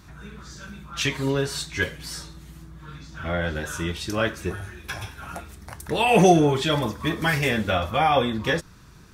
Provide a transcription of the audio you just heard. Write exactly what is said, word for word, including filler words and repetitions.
chickenless strips. Alright, let's see if she likes it. Oh, she almost bit my hand off. Wow, you guess